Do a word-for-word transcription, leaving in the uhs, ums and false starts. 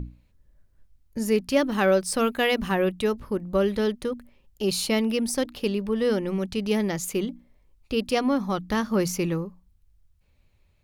যেতিয়া ভাৰত চৰকাৰে ভাৰতীয় ফুটবল দলটোক এছিয়ান গে'মছত খেলিবলৈ অনুমতি দিয়া নাছিল তেতিয়া মই হতাশ হৈছিলোঁ।